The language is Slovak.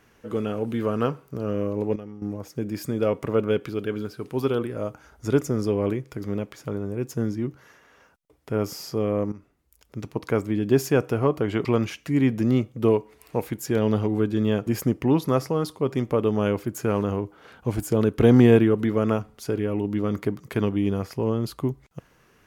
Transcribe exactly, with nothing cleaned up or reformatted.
Gona Obi-Wana, lebo nám vlastne Disney dal prvé dve epizódy, aby sme si ho pozreli a zrecenzovali, tak sme napísali na ne recenziu. Teraz um, tento podcast vyjde desiateho takže už len štyri dni do oficiálneho uvedenia Disney Plus na Slovensku a tým pádom aj oficiálneho, oficiálnej premiéry Obi-Wana, seriálu Obi-Wan Kenobi na Slovensku.